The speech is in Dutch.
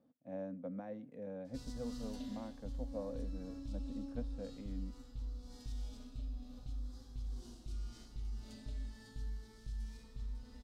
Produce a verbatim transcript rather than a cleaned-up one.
En bij mij uh, heeft het heel veel te maken toch wel even met de interesse in